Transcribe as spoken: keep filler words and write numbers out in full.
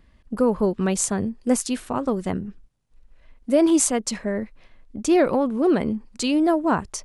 "Go home, my son, lest you follow them." Then he said to her, "Dear old woman, do you know what?